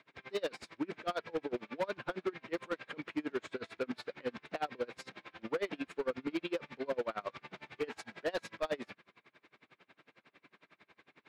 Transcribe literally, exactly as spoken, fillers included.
this. We've got over one hundred different computer systems and tablets ready for immediate blowout. It's Best Buy's